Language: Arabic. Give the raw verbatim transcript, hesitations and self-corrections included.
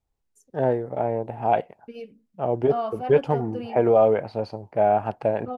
ايوه ايوه، دي حقيقة. بي... او بيوت اه فاهم بيوتهم التطريز. حلو قوي اساسا، ك حتى